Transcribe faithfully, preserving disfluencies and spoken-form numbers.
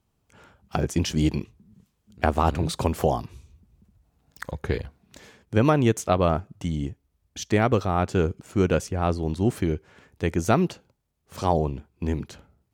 als in Schweden. Erwartungskonform. Okay. Wenn man jetzt aber die Sterberate für das Jahr so und so viel der Gesamtfrauen nimmt,